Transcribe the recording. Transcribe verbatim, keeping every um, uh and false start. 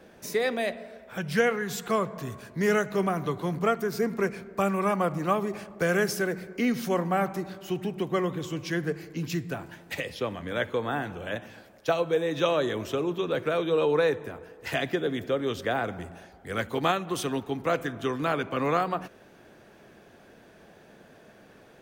Insieme a Gerry Scotti, mi raccomando, comprate sempre Panorama di Novi per essere informati su tutto quello che succede in città. Eh, insomma, mi raccomando, eh. Ciao belle e gioie, un saluto da Claudio Lauretta e anche da Vittorio Sgarbi. Mi raccomando, se non comprate il giornale Panorama